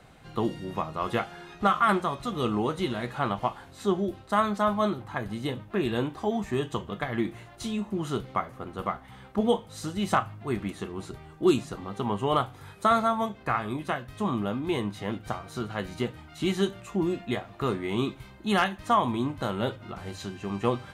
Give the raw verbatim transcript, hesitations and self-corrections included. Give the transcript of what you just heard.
都无法招架。那按照这个逻辑来看的话，似乎张三丰的太极剑被人偷学走的概率几乎是百分之百。不过实际上未必是如此。为什么这么说呢？张三丰敢于在众人面前展示太极剑，其实出于两个原因：一来赵敏等人来势汹汹，